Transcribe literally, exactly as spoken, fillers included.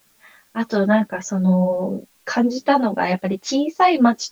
あとなんかその、感じたのがやっぱり小さい町